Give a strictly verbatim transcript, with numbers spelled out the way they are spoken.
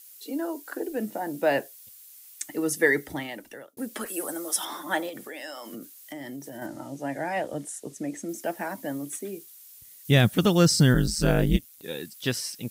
you know, could have been fun, but it was very planned. But they're like, we put you in the most haunted room. And uh, I was like, all right, let's let's make some stuff happen. Let's see. Yeah, for the listeners, uh, you uh, just in